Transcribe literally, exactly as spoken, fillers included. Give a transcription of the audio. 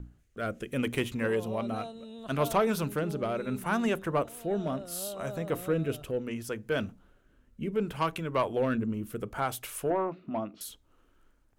at the in the kitchen areas and whatnot. And I was talking to some friends about it, and finally, after about four months, I think a friend just told me, he's like, Ben, you've been talking about Lauren to me for the past four months,